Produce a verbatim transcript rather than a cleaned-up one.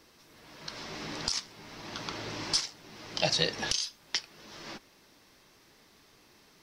That's it.